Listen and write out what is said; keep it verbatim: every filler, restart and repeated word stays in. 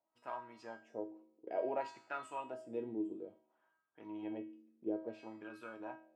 vakit almayacak çok. Yani uğraştıktan sonra da sinirim bozuluyor. Benim yemek yaklaşımım biraz öyle.